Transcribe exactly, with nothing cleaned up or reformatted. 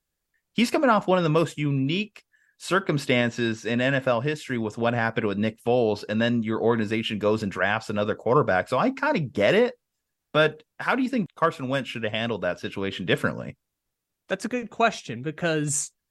He's coming off one of the most unique circumstances in N F L history with what happened with Nick Foles, and then your organization goes and drafts another quarterback. So I kind of get it, but how do you think Carson Wentz should have handled that situation differently? That's a good question, because